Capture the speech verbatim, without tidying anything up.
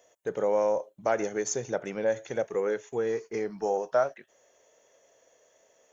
Lo he probado varias veces. La primera vez que la probé fue en Bogotá, que